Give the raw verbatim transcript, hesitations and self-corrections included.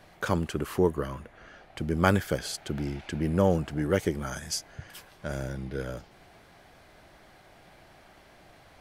come to the foreground, to be manifest, to be to be known, to be recognized, and uh,